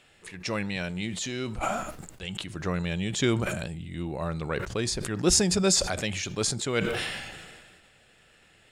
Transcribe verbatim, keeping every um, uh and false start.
If you're joining me on YouTube, uh, thank you for joining me on YouTube. Uh, you are in the right place. If you're listening to this, I think you should listen to it.